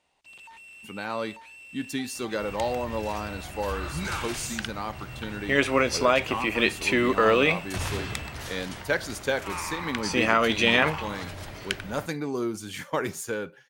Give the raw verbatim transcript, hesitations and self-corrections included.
finale. U T still got it all on the line as far as the postseason opportunity. Here's what it's like if you hit it too early. Obviously, and Texas Tech would seemingly see how he jammed, playing with nothing to lose, as you already said.